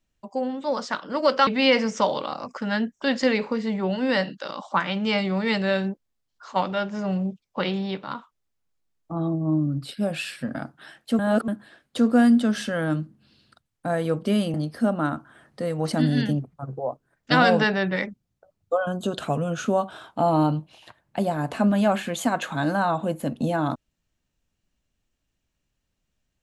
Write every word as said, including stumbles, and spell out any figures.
工作上，如果当一毕业就走了，可能对这里会是永远的怀念，永远的好的这种回忆吧。嗯，确实，就跟就跟就是，呃，有部电影尼克嘛，对，我想你一嗯定看过。然嗯，嗯，后对对对，很多人就讨论说，嗯、哎呀，他们要是下船了会怎么样？